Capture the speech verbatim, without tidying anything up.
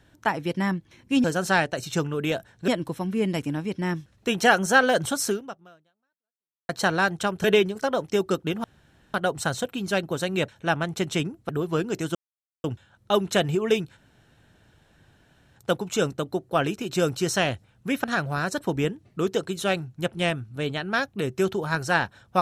tại Việt Nam. Ghi nhận thời gian dài tại thị trường nội địa. Ghi nhận của phóng viên Đài Tiếng nói Việt Nam. Tình trạng gian lận xuất xứ mập mờ tràn lan trong thời đề những tác động tiêu cực đến hoạt động sản xuất kinh doanh của doanh nghiệp làm ăn chân chính và đối với người tiêu dùng. Ông Trần Hữu Linh, Tổng cục trưởng Tổng cục Quản lý thị trường chia sẻ, vi phạm hàng hóa rất phổ biến, đối tượng kinh doanh nhập nhèm về nhãn mác để tiêu thụ hàng giả hoặc